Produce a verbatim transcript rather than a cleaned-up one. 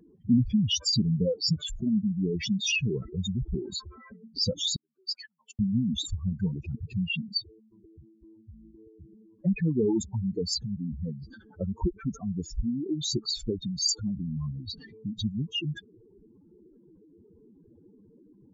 In a finished cylinder, such form deviations show up as ripples. Such cylinders cannot be used for hydraulic applications. Echo rolls under skiving heads are equipped with either three or six floating skiving knives, each of which